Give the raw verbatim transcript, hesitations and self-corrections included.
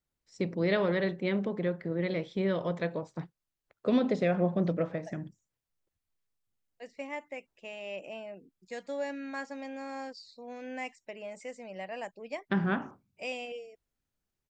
Si pudiera volver el tiempo, creo que hubiera elegido otra cosa. ¿Cómo te llevas vos con tu profesión? Pues fíjate que eh, yo tuve más o menos una experiencia similar a la tuya. Ajá, Eh,